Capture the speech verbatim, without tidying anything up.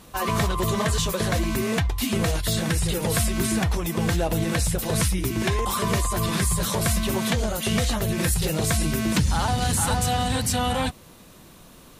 علی کنه با تو نازشو بخری دیگه باید تو شمس که واسی بوس نکنی با اون لبای مثل پاسی آخه یه حس تو حس خاصی که با تو دارم که یه کمه دونست که ناستی عوض ستاره تارا